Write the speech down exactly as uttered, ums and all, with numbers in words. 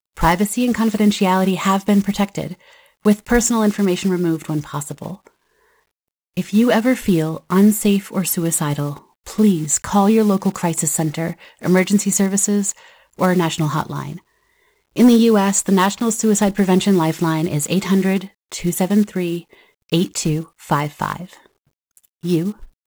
Privacy and confidentiality have been protected, with personal information removed when possible. If you ever feel unsafe or suicidal, please call your local crisis center, emergency services, or a national hotline. In the U S, the National Suicide Prevention Lifeline is eight hundred, two seven three, eight two five five. You